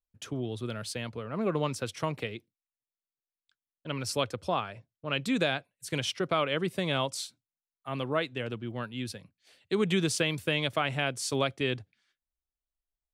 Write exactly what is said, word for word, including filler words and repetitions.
tools within our sampler. And I'm going to go to one that says truncate, and I'm going to select apply. When I do that, it's going to strip out everything else on the right there that we weren't using. It would do the same thing if I had selected